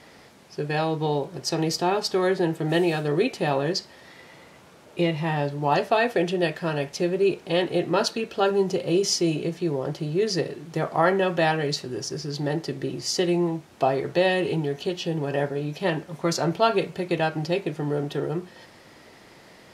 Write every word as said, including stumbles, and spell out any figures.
It's available at Sony Style stores and from many other retailers. It has Wi-Fi for internet connectivity, and it must be plugged into A C if you want to use it. There are no batteries for this. This is meant to be sitting by your bed, in your kitchen, whatever. You can, of course, unplug it, pick it up, and take it from room to room.